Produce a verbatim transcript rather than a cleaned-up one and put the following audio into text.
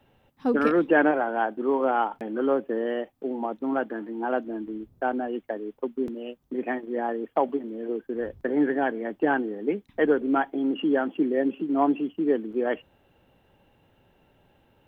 ဟုတ်ကဲ့ကျွန်တော်တို့ကြားရတာကသူတို့ကလောလောဆယ်ဥပမာသုံးလတန်ငါးလတန်ဒီစာနာရိတ်ခါတွေထုတ်ပြနေနေထိုင်စရာတွေစောက်ပြနေလို့ဆိုတဲ့သတင်းစကားတွေကကြားနေတယ်လေအဲ့တော့ဒီမှာအင်းမရှိရမရှိလဲမရှိနောမရှိရှိတဲ့လူတွေက